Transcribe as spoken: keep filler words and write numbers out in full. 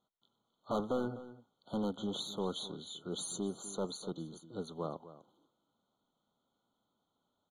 Other energy sources receive subsidies as well.